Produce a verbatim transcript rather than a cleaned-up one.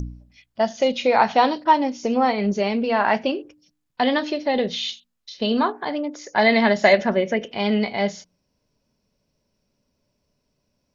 That's so true. I found it kind of similar in Zambia. I think, I don't know if you've heard of Sh Shima. I think it's, I don't know how to say it probably. It's like N S.